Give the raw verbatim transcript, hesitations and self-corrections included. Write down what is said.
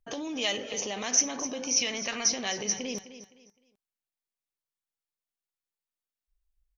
El Campeonato Mundial es la máxima competición internacional de esgrima.